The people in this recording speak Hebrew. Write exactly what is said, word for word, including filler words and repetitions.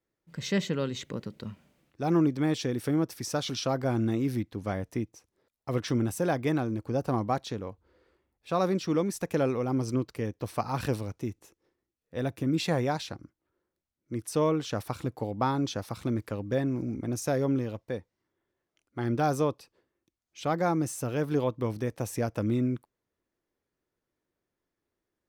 קשה שלא לשפוט אותו. לנו נדמה שלפעמים התפיסה של שרגא נאיבית ובעייתית, אבל כשהוא מנסה להגן על נקודת המבט שלו, אפשר להבין שהוא לא מסתכל על עולם הזנות כתופעה חברתית, אלא כמי שהיה שם. ניצול שהפך לקורבן, שהפך למקרבן, הוא מנסה היום להירפא. מהעמדה הזאת, שרגא מסרב לראות בעובדי תעשיית המין